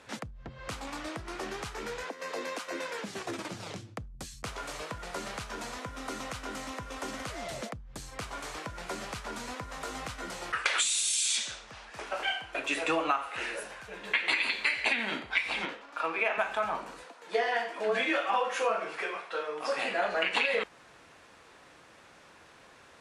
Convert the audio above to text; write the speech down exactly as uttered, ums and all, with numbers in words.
Just don't laugh, please. Can we get McDonald's? Yeah. We'll do your outro and we'll get McDonald's. Okay, now, man. Do it.